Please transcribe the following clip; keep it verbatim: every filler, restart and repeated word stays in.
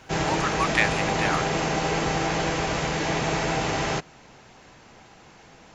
Over looked at him and down.